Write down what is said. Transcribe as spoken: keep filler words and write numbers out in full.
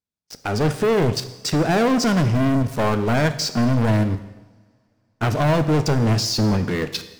As I feared, two owls and a hen, four larks and a wren have all built their nests in my beard.